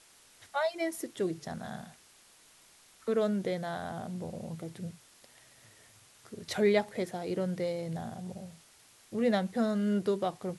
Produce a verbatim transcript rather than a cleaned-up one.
파이낸스 쪽 있잖아. 그런 데나 뭐 그러니까 좀 그 전략 회사 이런 데나 뭐 우리 남편도 막 그런